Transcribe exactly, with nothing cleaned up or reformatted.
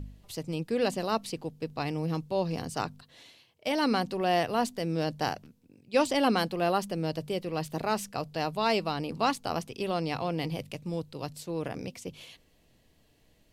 niin kyllä se lapsikuppi painuu ihan pohjaan saakka. Elämään tulee lasten myötä, jos elämään tulee lasten myötä tietynlaista raskautta ja vaivaa, niin vastaavasti ilon ja onnen hetket muuttuvat suuremmiksi.